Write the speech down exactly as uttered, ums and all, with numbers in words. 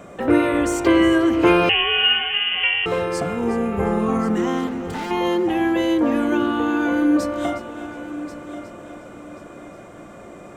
We're still here, so warm and tender in your arms.